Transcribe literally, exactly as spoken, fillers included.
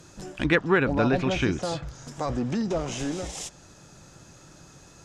and get rid of the little shoots. Par des billes d'argile.